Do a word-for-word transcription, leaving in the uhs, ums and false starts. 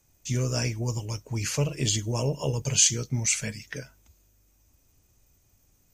La pressió d'aigua de l'aqüífer és igual a la pressió atmosfèrica.